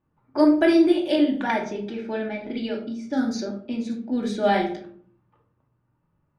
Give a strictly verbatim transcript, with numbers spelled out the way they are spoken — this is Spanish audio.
Comprende el valle que forma el río Isonzo en su curso alto.